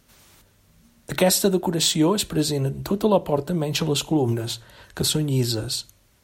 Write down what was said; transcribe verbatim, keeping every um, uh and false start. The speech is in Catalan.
Aquesta decoració és present en tota la porta menys a les columnes, que són llises.